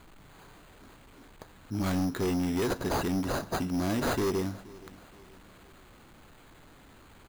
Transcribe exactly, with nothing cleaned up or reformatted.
Маленькая невеста, семьдесят седьмая серия.